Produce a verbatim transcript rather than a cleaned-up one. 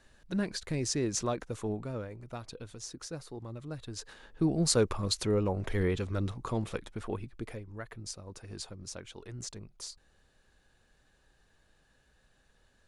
The next case is, like the foregoing, that of a successful man of letters who also passed through a long period of mental conflict before he became reconciled to his homosexual instincts.